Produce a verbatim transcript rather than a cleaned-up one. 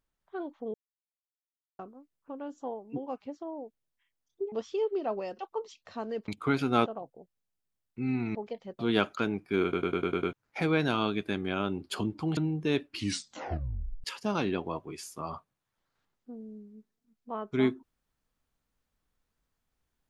한 공, 그래서 뭔가 계속, 뭐 시음이라고 해야 조금씩 간을 그래서 나, 보더라고. 음, 보게 또 되더라고. 약간 그 해외 나가게 되면 전통 현대 비슷한 찾아가려고 하고 있어. 음, 맞아. 그리고